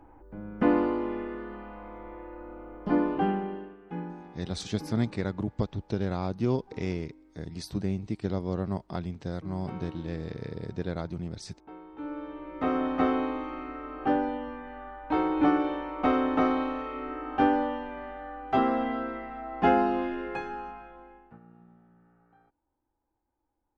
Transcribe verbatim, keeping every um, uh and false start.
È l'associazione che raggruppa tutte le radio e eh, gli studenti che lavorano all'interno delle, delle radio universitarie.